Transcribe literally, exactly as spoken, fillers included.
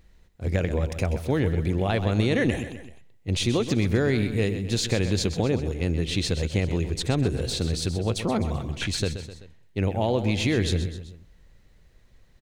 I got to go out to California. I'm going to be live on the internet. And she looked at me very, uh, just kind of disappointedly, and she said, I can't believe it's come to this. And I said, well, what's wrong, Mom? And she said, you know, all of these years, and